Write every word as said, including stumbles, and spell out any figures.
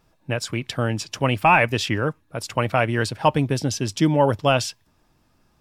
NetSuite turns twenty-five this year. That's twenty-five years of helping businesses do more with less.